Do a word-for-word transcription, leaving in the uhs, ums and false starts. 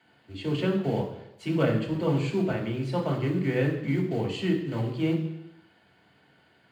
领袖生火，尽管出动数百名消防人员与火势浓烟